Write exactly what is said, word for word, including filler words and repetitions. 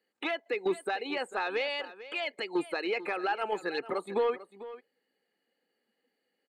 ¿Qué te gustaría saber? ¿Qué te gustaría que habláramos en el próximo?